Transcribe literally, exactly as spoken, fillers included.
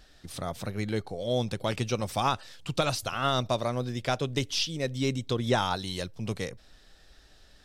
Fra, fra Grillo e Conte qualche giorno fa, tutta la stampa avranno dedicato decine di editoriali, al punto che